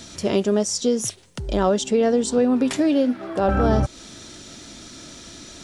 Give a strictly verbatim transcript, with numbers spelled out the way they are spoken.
to angel messages, and always treat others the way you want to be treated. God bless.